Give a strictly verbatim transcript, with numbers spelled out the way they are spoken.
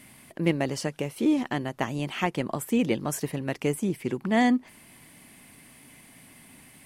مما لا شك فيه أن تعيين حاكم أصيل للمصرف المركزي في لبنان